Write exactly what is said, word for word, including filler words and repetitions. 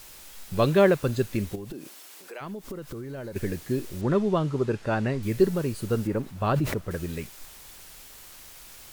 வங்காள பஞ்சத்தின் போது கிராமப்புற தொழிலாளர்களுக்கு உணவு வாங்குவதற்கான எதிர்மறை சுதந்திரம் பாதிக்கப்படவில்லை.